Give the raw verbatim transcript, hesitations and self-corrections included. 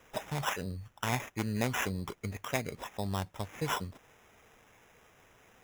Often I have been mentioned in the credits for my proficiency